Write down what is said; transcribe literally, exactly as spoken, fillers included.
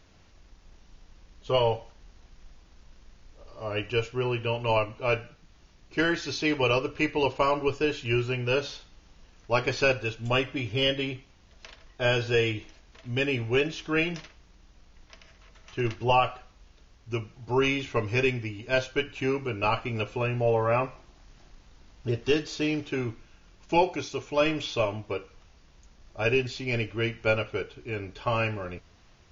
So I just really don't know. I'm, I'm curious to see what other people have found with this, using this. Like I said, this might be handy as a mini windscreen to block the breeze from hitting the S-bit cube and knocking the flame all around. It did seem to focus the flame some, but I didn't see any great benefit in time or anything.